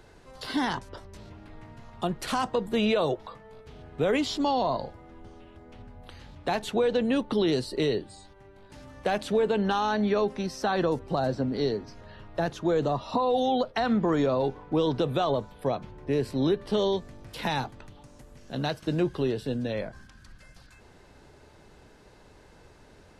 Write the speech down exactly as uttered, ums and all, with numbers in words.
tap on top of the yolk, very small. That's where the nucleus is. That's where the non-yolky cytoplasm is. That's where the whole embryo will develop from, this little tap. And that's the nucleus in there.